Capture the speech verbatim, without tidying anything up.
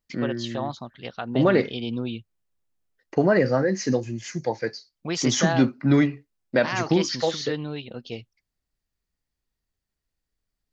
C'est quoi la Hmm. différence entre les Pour moi, ramen et les, les nouilles? pour moi, les ramen, c'est dans une soupe, en fait. Oui, C'est c'est une soupe ça. de nouilles. Mais après, du Ah, ok, coup, c'est je une soupe pense, de nouilles. Ok.